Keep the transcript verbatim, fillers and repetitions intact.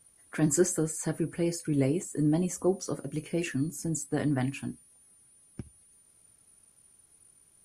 Transistors have replaced relays in many scopes of application since their invention.